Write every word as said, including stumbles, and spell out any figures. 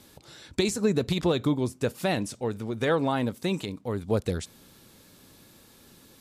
Basically, the people at Google's defense or the, their line of thinking or what they're